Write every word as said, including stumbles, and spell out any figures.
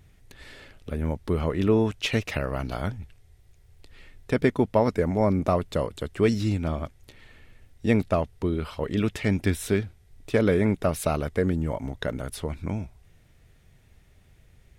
là nhưng mà bữa họ ilu check caravan đó thế bây cô bảo tiền món tàu chậu cho chuối gì nó nhưng tàu bữa họ ilu ten từ xứ thế là nhưng tàu xả là tên mình nhọ một cận đó xuân nó